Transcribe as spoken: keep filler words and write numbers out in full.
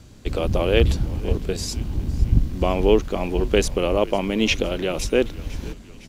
կատարել, որպես բանվոր կամ որպես պրարապ ամեն ինչ կարելի ասել։